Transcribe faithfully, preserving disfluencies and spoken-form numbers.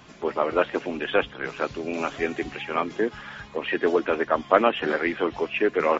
pues la verdad es que fue un desastre. O sea, tuvo un accidente impresionante, con siete vueltas de campana, se le rehizo el coche, pero